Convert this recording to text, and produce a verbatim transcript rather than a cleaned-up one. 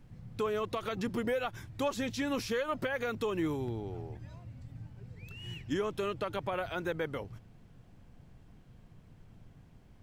Tonhão toca de primeira. Tô sentindo o cheiro. Pega, Antônio. E o Antônio toca para André Bebel.